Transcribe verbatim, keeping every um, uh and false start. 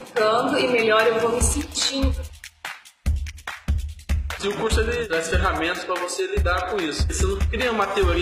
ficando e melhor eu vou me sentindo. E o curso ele traz ferramentas para você lidar com isso. Você não cria uma teoria